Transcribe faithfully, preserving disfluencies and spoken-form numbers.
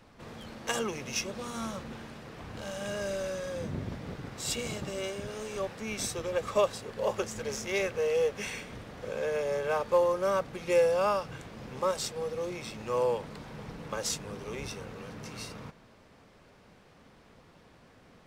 E lui dice, ma eh, siete, io ho visto delle cose vostre, siete eh, l'abbonabile a Massimo Troisi. No, Massimo Troisi è un artista.